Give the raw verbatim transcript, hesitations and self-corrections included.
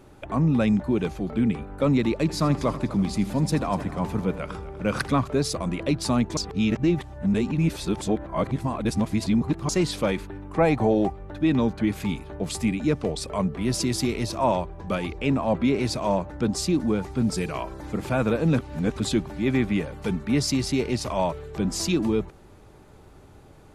Aanlyn kode voldoen nie, kan jy die Uitsaaiklagtekommissie van Suid-Afrika verwittig. Rig klagtes aan die Uitsaaiklagte hier in die liefsop op Arkiva Adis Novisium ses vyf Craig Hall twee nul twee vier of stuur die e-pos aan b c c s a by n a b s a punt co punt z a. Vir verdere inligting besoek w w w punt b c c s a punt co